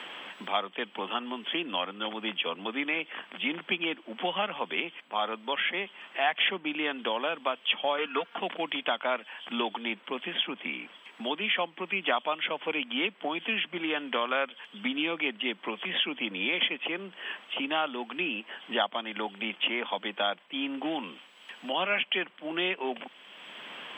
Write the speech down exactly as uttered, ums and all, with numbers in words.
ভারতের প্রধানমন্ত্রী নরেন্দ্র মোদীর জন্মদিনে জিনপিং এর উপহার হবে ভারতবর্ষে একশো বিলিয়ন ডলার বা ছয় লক্ষ কোটি টাকার লগ্নির প্রতিশ্রুতি। মোদী সম্প্রতি জাপান সফরে গিয়ে পঁয়ত্রিশ বিলিয়ন ডলার বিনিয়োগের যে প্রতিশ্রুতি নিয়ে এসেছেন, চীনা লগ্নি জাপানি লগ্নির চেয়ে হবে তার তিন গুণ। মহারাষ্ট্রের পুনে ও